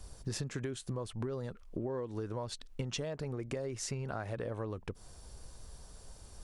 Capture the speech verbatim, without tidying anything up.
This introduced the most brilliant, worldly, the most enchantingly gay scene I had ever looked upon.